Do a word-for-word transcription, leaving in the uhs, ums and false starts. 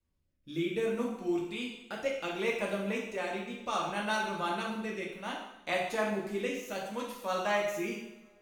Leader ਨੂੰ ਪੂਰਤੀ ਅਤੇ ਅਗਲੇ ਕਦਮ ਲਈ ਤਿਆਰੀ ਦੀ ਭਾਵਨਾ ਨਾਲ ਰਵਾਨਾ ਹੁੰਦੇ ਦੇਖਣਾ ਐਚ ਆਰ ਮੁਖੀ ਲਈ ਸੱਚਮੁੱਚ ਫਲਦਾਇਕ ਸੀ।